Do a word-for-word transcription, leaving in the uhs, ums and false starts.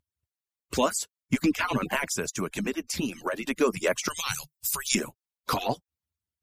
Plus, you can count on access to a committed team ready to go the extra mile for you. Call,